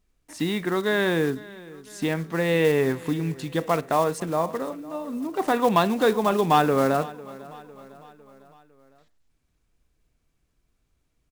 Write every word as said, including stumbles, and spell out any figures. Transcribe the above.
Sí, creo que siempre fui un chique apartado de ese lado, pero no, nunca fue algo mal, nunca vi como algo malo, ¿verdad?